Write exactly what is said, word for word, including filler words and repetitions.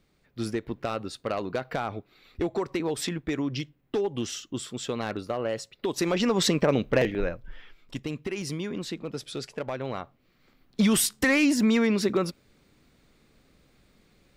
dos deputados para alugar carro. Eu cortei o auxílio Peru de todos os funcionários da Lesp. Todos. Você imagina você entrar num prédio dela, que tem três mil e não sei quantas pessoas que trabalham lá. E os três mil e não sei quantas